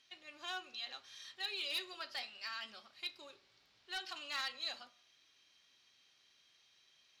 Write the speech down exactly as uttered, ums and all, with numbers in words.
เงินเพิ่มอย่างเงี้ยแล้วแล้วอยู่ดีให้กูมาแต่งงานเหรอให้กูเลิกทำงานอย่างเงี้ยเหรอ